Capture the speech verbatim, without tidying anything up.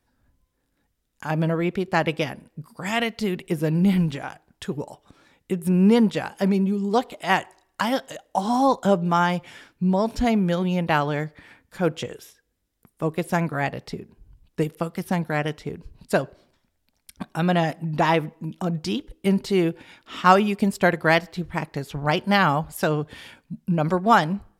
I'm going to repeat that again. Gratitude is a ninja tool. It's ninja. I mean, you look at I, all of my multi-million dollar coaches focus on gratitude. They focus on gratitude. So I'm going to dive deep into how you can start a gratitude practice right now. So number one,